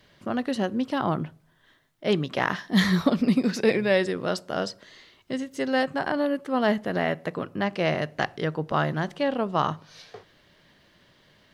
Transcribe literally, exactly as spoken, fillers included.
Mä aina kysyn, että mikä on? Ei mikään, on niin kuin se yleisin vastaus. Ja sitten silleen, että älä nyt valehtelee, että kun näkee, että joku painaa, että kerro vaan.